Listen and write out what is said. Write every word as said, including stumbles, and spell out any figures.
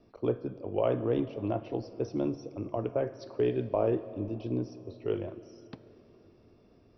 collected a wide range of natural specimens and artifacts created by indigenous Australians.